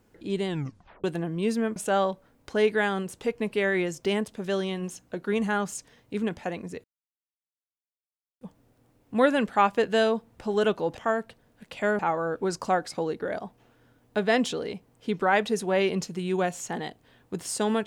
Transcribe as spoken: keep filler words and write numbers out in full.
Eden with an amusement cell, playgrounds, picnic areas, dance pavilions, a greenhouse, even a petting zoo. More than profit, though, political park, a care power was Clark's holy grail. Eventually, he bribed his way into the U S Senate with so much